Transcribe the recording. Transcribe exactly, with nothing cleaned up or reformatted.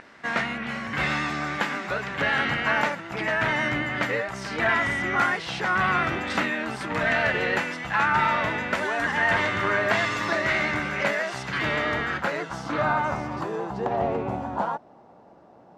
But then again, it's just my charm to sweat it out when everything is cool. It's just today.